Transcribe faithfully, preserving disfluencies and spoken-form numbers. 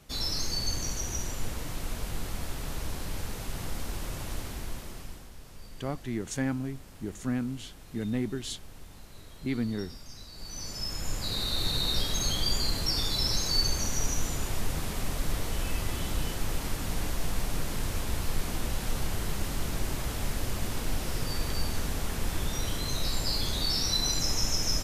Talk to your family, your friends, your neighbors, even your...